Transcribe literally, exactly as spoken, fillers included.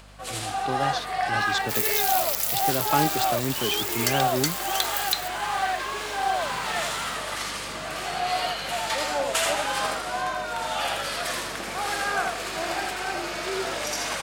en todas las discotecas. Este Daft Punk está dentro de su primer álbum.